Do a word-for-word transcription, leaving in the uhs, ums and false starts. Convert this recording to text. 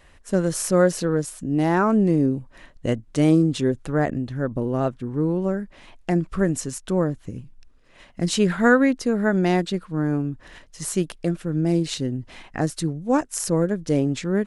So the sorceress now knew that danger threatened her beloved ruler and Princess Dorothy, and she hurried to her magic room to seek information as to what sort of danger it